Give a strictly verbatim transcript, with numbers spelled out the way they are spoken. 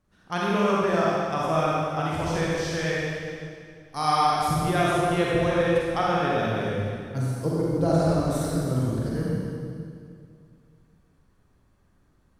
אני לא יודע, אבל אני חושב שהסוגיה הזאת תהיה בוערת עד הלילה. אז עוד נקודה אחת על המשחק הזה אנחנו נתקדם.